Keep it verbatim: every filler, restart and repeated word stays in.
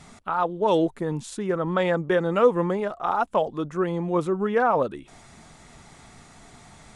I woke and seeing a man bending over me, I thought the dream was a reality.